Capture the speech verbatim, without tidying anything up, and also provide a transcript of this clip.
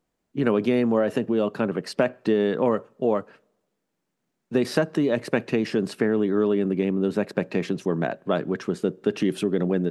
you know, a game where I think we all kind of expected, or or they set the expectations fairly early in the game, and those expectations were met, right? Which was that the Chiefs were going to win